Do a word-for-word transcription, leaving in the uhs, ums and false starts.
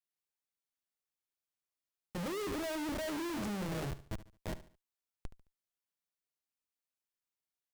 Выиграл Евровидение!